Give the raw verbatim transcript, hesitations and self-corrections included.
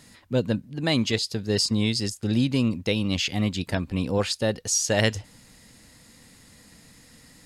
But the, the main gist of this news is the leading Danish energy company Ørsted said